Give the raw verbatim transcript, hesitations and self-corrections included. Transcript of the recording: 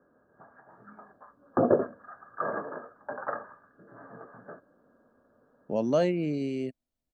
والله